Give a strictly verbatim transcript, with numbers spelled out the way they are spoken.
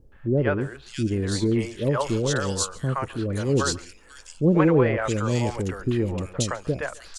The others either engaged elsewhere or tactically unworthy, went away after a moment or two on the front steps,